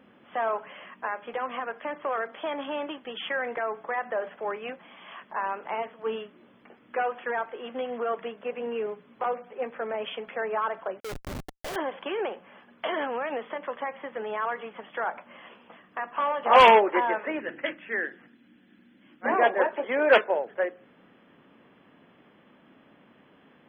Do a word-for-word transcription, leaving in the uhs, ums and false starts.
So uh, if you don't have a pencil or a pen handy, be sure and go grab those for you. Um, as we go throughout the evening, we'll be giving you both information periodically. Excuse me. We're in the Central Texas and the allergies have struck. I apologize. Oh, did um, you see the pictures? My no, God, they're beautiful. They...